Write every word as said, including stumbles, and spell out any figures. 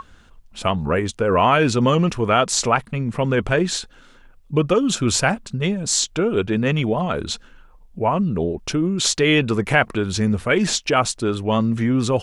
Some raised their eyes a moment without slackening from their pace, but those who sat ne'er stirred in any wise. One or two stared the captives in the face, just as one views a